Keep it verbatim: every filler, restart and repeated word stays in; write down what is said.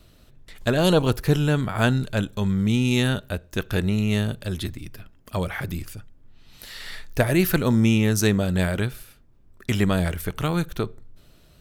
الآن أبغى أتكلم عن الأمية التقنية الجديدة أو الحديثة. تعريف الأمية زي ما نعرف اللي ما يعرف يقرأ ويكتب،